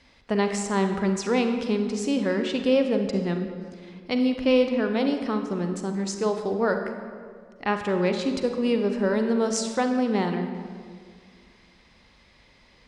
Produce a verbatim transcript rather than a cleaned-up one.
The next time Prince Ring came to see her, she gave them to him, and he paid her many compliments on her skillful work, after which he took leave of her in the most friendly manner.